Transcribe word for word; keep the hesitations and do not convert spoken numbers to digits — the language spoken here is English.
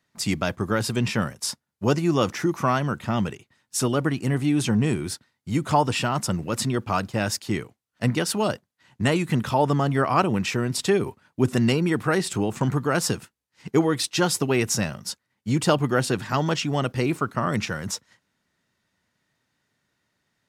To you by Progressive Insurance. Whether you love true crime or comedy, celebrity interviews or news, you call the shots on what's in your podcast queue. And guess what? Now you can call them on your auto insurance too with the Name Your Price tool from Progressive. It works just the way it sounds. You tell Progressive how much you want to pay for car insurance.